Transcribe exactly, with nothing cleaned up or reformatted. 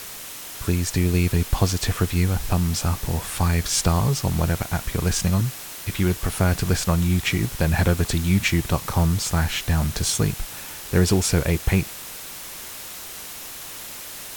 Please do leave a positive review, a thumbs up or five stars on whatever app you're listening on. If you would prefer to listen on YouTube, then head over to youtube.com slash down to sleep. There is also a pa-